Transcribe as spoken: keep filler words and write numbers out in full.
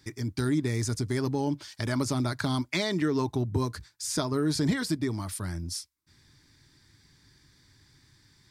in thirty days. That's available at amazon dot com and your local book sellers. And here's the deal, my friends.